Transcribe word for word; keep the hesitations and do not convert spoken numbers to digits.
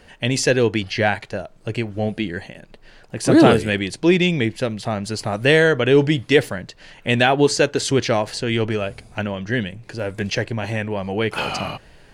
and he said it will be jacked up. Like it won't be your hand. Like sometimes really? maybe it's bleeding, maybe sometimes it's not there, but it will be different. And that will set the switch off so you'll be like, I know I'm dreaming because I've been checking my hand while I'm awake all the time.